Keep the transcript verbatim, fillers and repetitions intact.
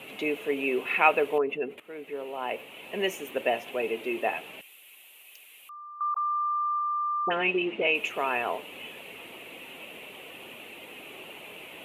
do for you, how they're going to improve your life. And this is the best way to do that. ninety day trial.